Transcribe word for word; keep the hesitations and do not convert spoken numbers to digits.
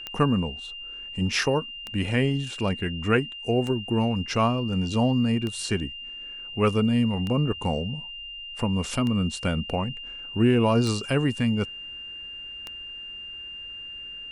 criminals. In short, behaves like a great overgrown child in his own native city, where the name of Bundercombe, from the feminine standpoint, realizes everything that